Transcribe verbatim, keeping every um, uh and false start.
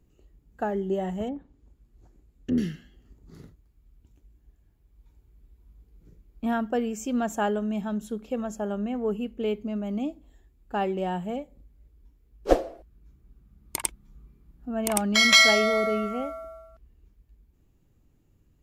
काढ़ लिया है। यहाँ पर इसी मसालों में, हम सूखे मसालों में वही प्लेट में मैंने काढ़ लिया है। हमारी ऑनियन फ्राई हो रही है।